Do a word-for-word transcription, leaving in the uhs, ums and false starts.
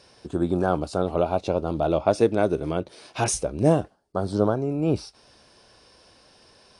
که بگیم نه مثلا حالا هر چقدر بلا هست اب نداره من هستم. نه، منظور من این نیست.